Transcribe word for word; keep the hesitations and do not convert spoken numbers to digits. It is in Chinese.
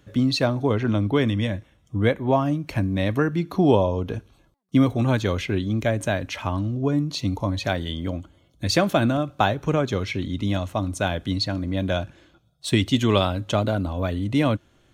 冰箱或者是冷柜里面。Red wine can never be cooled， 因为红葡萄酒是应该在常温情况下饮用。那相反呢，白葡萄酒是一定要放在冰箱里面的。所以记住了，抓到脑外一定要